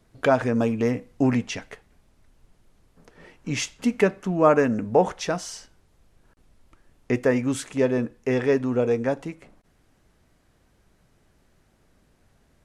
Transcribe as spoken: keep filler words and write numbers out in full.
ukaremaile ulitxak. Istikatuaren bortxaz eta iguzkiaren erreduraren gatik